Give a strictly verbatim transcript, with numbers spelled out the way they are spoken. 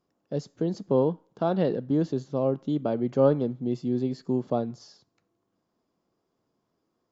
as principal Tan had abused his authority by withdrawing and misusing school funds